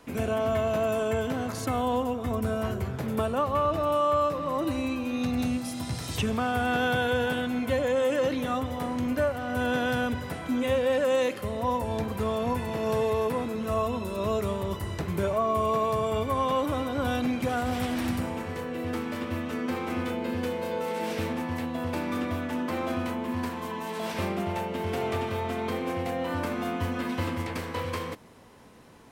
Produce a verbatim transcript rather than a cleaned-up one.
رقصانم ملالی نیست که من گریاندم یک عمر دنیا را به آهنگم.